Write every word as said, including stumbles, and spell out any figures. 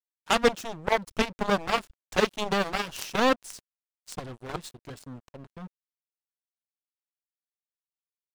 Haven't you robbed people enough, taking their last shirts?" said a voice addressing the telephone.